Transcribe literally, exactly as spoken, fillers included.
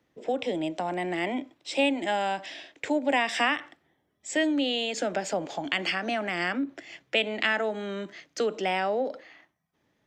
พูดถึงในตอนนั้นๆเช่นเอ่อทูปราคะซึ่งมีส่วนผสมของอันทะแมวน้ำเป็นอารมณ์จุดแล้ว